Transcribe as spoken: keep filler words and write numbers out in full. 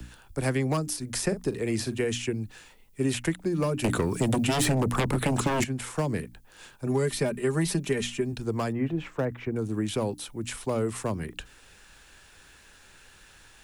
But having once accepted any suggestion, it is strictly logical in deducing the proper conclusions from it, and works out every suggestion to the minutest fraction of the results which flow from it.